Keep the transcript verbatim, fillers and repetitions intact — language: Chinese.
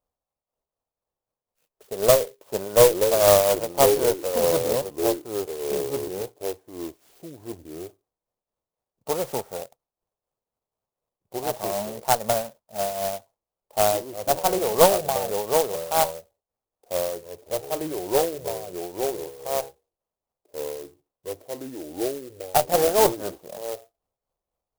品类品类呃，它是数字比，它是数字比，不是素食，不是从它里面呃，它那它里有肉吗？有肉有汤，呃，那它里有肉吗？有肉有汤，呃，那它里有肉吗？啊，它是肉制品，